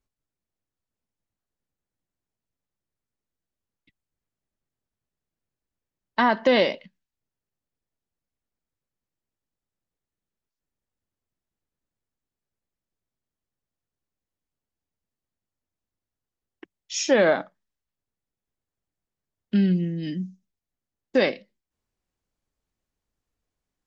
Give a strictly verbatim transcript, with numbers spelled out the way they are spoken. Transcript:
啊，对，是，嗯，对，